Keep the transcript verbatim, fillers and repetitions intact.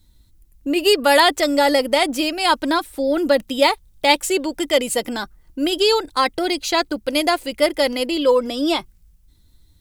मिगी बड़ा चंगा लगदा ऐ जे में अपना फोन बरतियै टैक्सी बुक करी सकनां। मिगी हून आटो रिक्शा तुप्पने दा फिकर करने दी लोड़ नेईं ऐ।